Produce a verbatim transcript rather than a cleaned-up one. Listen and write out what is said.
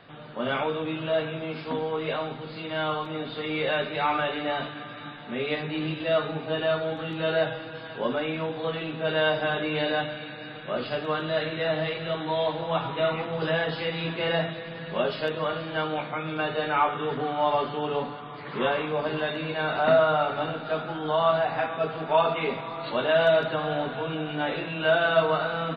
ونعوذ بالله من شرور أنفسنا ومن سيئات أعمالنا. من يهده الله فلا مضل له ومن يضلل فلا هادي له. وأشهد أن لا إله إلا الله وحده لا شريك له وأشهد أن محمدا عبده ورسوله. يا أيها الذين آمنوا اتقوا الله حق تقاته ولا تموتن إلا وأنتم